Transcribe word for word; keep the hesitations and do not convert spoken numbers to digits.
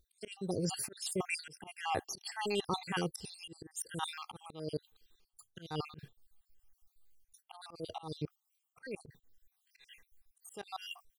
thing that was the first thing I got to train on how to use uh, our, um, our um, cream. So